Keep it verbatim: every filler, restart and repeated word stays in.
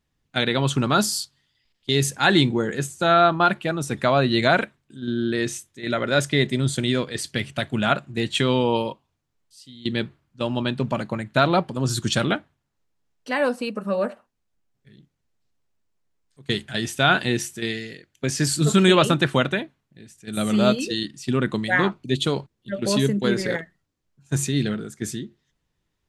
Agregamos una más, que es Alienware. Esta marca nos acaba de llegar. Este, la verdad es que tiene un sonido espectacular. De hecho, si me da un momento para conectarla, ¿podemos escucharla? Claro, sí, por favor. Ok, ok, ahí está. Este, pues es un Ok, sonido bastante fuerte. Este, la verdad, sí, sí, sí lo wow, recomiendo. De hecho, lo puedo inclusive sentir puede ser. vibrar. Sí, la verdad es que sí.